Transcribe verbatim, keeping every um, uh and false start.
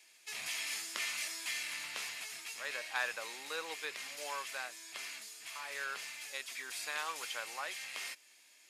Right, that added a little bit more of that higher edgier sound, which I like.